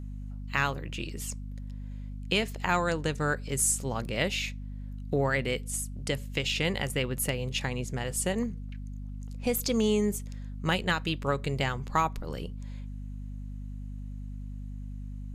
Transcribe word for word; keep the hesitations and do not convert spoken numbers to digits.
allergies. If our liver is sluggish, or it is deficient, as they would say in Chinese medicine, histamines might not be broken down properly.